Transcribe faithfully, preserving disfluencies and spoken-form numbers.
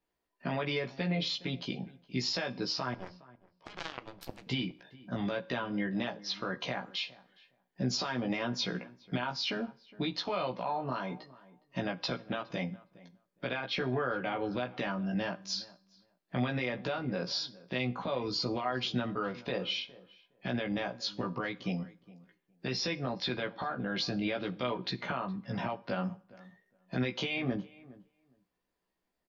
And when he had finished speaking, he said to Simon, "Deep, and let down your nets for a catch." And Simon answered, "Master, we toiled all night, and have took nothing. But at your word I will let down the nets." And when they had done this, they enclosed a large number of fish, and their nets were breaking. They signaled to their partners in the other boat to come and help them. And they came and